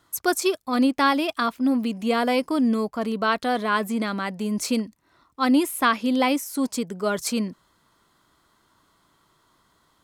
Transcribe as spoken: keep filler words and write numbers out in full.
त्यसपछि अनिताले आफ्नो विद्यालयको नोकरीबाट राजीनामा दिन्छिन् अनि साहिललाई सूचित गर्छिन्।